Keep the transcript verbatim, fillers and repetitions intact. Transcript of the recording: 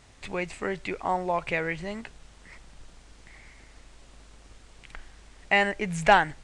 to wait for it to unlock everything. And it's done.